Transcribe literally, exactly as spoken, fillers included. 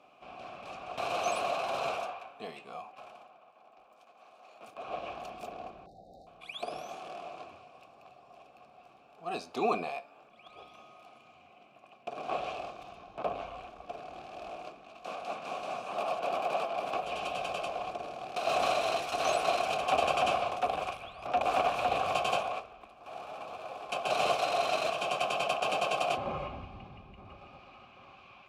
There you go. What is doing that?